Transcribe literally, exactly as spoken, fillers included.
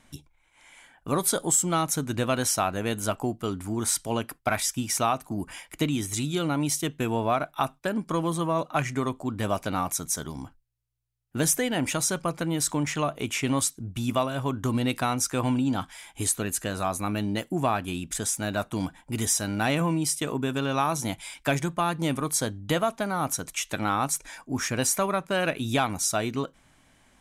V roce osmnáct set devadesát devět zakoupil dvůr spolek pražských sládků, který zřídil na místě pivovar a ten provozoval až do roku devatenáct set sedm. Ve stejném čase patrně skončila i činnost bývalého dominikánského mlýna. Historické záznamy neuvádějí přesné datum, kdy se na jeho místě objevily lázně. Každopádně v roce devatenáct set čtrnáct už restauratér Jan Seidl